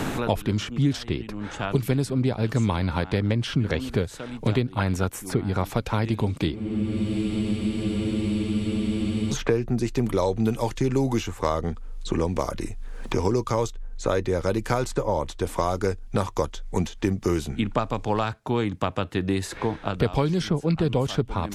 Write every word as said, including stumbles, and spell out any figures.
auf dem Spiel steht und wenn es um die Allgemeinheit der Menschenrechte und den Einsatz zu ihrer Verteidigung geht. Es stellten sich dem Glaubenden auch theologische Fragen, so Lombardi. Der Holocaust sei der radikalste Ort der Frage nach Gott und dem Bösen. Der polnische und der deutsche Papst